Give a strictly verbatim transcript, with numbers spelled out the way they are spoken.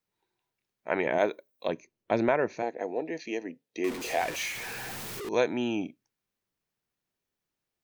I mean, as like as a matter of fact, I wonder if he ever did catch. Let me